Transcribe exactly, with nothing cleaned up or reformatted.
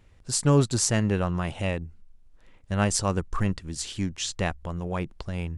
The snows descended on my head, and I saw the print of his huge step on the white plain.